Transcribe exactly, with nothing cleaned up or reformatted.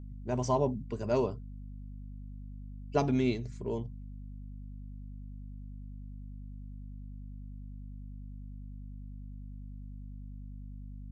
لعبة صعبة بغباوة. تلعب بمين فرون؟